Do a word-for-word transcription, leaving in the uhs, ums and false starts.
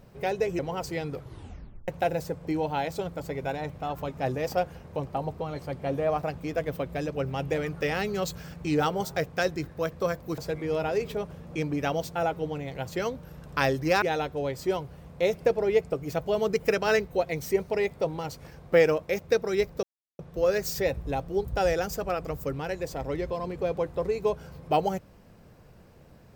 alcalde y estamos haciendo. Estar receptivos a eso. Nuestra secretaria de Estado fue alcaldesa, contamos con el exalcalde de Barranquita que fue alcalde por más de veinte años y vamos a estar dispuestos a escuchar. El servidor ha dicho, invitamos a la comunicación, al diálogo y a la cohesión. Este proyecto, quizás podemos discrepar en, en cien proyectos más, pero este proyecto puede ser la punta de lanza para transformar el desarrollo económico de Puerto Rico. Vamos a